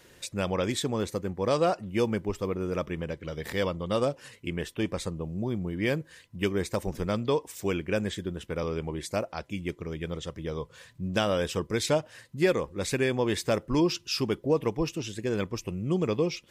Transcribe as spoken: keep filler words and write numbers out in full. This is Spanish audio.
Enamoradísimo de esta temporada. Yo me he puesto a ver desde la primera, que la dejé abandonada, y me estoy pasando muy muy bien. Yo creo que está funcionando. Fue el gran éxito inesperado de Movistar. Aquí yo creo que ya no les ha pillado nada de sorpresa. Hierro, la serie de Movistar Plus, sube cuatro puestos y se queda en el puesto número dos